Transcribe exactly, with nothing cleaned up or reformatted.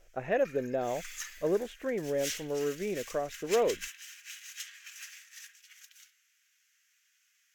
Ahead of them now, a little stream ran from a ravine across the road.